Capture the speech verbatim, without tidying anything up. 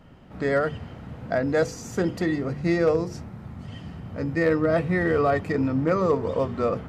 there, and that's Centennial Hills. And then right here, like in the middle of, of the